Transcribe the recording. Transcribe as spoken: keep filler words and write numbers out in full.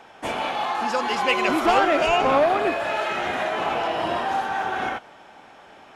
He's on. He's making a he's phone on his call. phone.